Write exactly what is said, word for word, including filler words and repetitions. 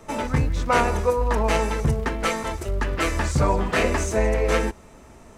Reach my goal, so they say.